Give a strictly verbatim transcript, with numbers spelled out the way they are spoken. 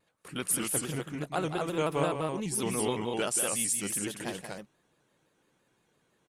Plötzlich verkündeten alle Mitbewerber unisono, das ist natürlich kein Keim.